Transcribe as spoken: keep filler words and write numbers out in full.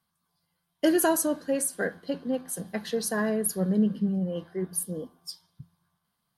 It is also a place for picnics and exercise where many community groups meet.